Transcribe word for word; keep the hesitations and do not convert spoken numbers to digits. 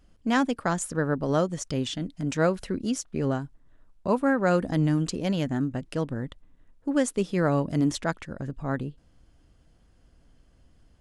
Now they crossed the river below the station and drove through East Beulah, over a road unknown to any of them but Gilbert, who was the hero and instructor of the party.